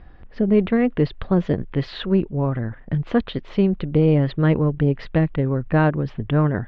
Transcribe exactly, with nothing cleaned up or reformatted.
So they drank this pleasant, this sweet water, and such it seemed to be as might well be expected where God was the donor.